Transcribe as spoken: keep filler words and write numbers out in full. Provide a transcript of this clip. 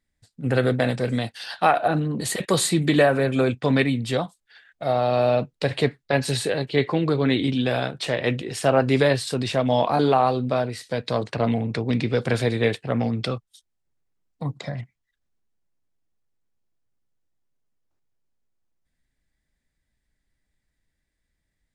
Andrebbe bene per me. Ah, ehm, se è possibile averlo il pomeriggio, eh, perché penso se- che comunque con il, cioè, è di- sarà diverso, diciamo, all'alba rispetto al tramonto, quindi puoi preferire il tramonto. Ok,